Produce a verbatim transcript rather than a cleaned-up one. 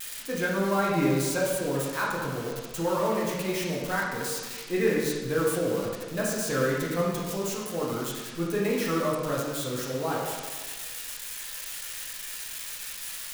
The general ideas set forth applicable to our own educational practice, it is, therefore, necessary to come to closer quarters with the nature of present social life.